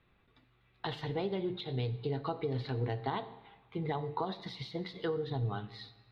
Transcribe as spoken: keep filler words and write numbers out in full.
El servei d'allotjament i de còpia de seguretat tindrà un cost de sis-cents euros anuals.